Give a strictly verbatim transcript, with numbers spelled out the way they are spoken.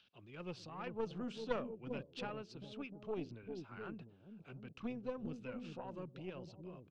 On the other side was Rousseau, with a chalice of sweet poison in his hand, and between them was their father Beelzebub.